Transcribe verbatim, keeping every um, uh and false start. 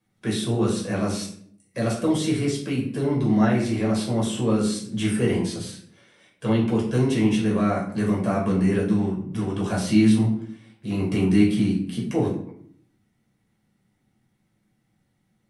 pessoas, elas elas estão se respeitando mais em relação às suas diferenças. Então é importante a gente levar, levantar a bandeira do, do, do racismo e entender que, que, pô,